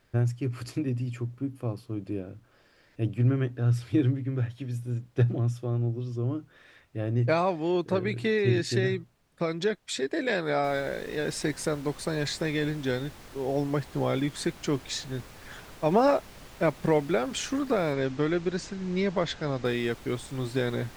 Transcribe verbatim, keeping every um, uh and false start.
Zelenski'ye Putin dediği çok büyük falsoydu ya. Ya gülmemek lazım. Yarın bir gün belki biz de demans falan oluruz ama yani Ya bu e, tabii ki tehlikeli. şey tanınacak bir şey değil yani ya, ya seksen doksan yaşına gelince hani olma ihtimali yüksek çok kişinin. Ama ya problem şurada, yani böyle birisini niye başkan adayı yapıyorsunuz yani?